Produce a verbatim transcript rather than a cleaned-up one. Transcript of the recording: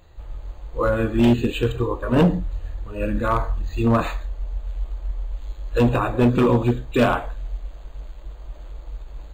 وفي في الشيفت هو كمان، ونرجع لسين واحد. انت عدلت الاوبجكت بتاعك